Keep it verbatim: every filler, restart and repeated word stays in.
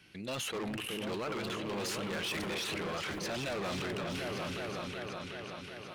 Bundan sorumlu tutuyorlar ve turnuvasını gerçekleştiriyorlar. Sen nereden duydun?